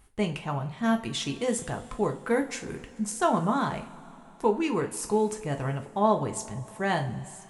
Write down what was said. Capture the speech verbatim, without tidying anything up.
Think how unhappy she is about poor Gertrude, and so am I, for we were at school together and have always been friends.